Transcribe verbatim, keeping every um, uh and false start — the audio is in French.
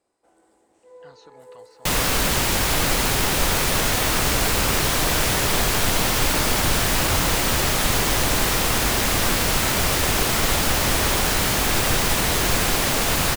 Un second ensemble.